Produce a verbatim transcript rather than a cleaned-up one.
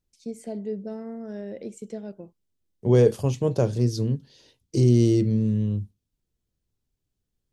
qui est salle de bain, euh, et cetera quoi. Ouais, franchement, t'as raison. Et, hum,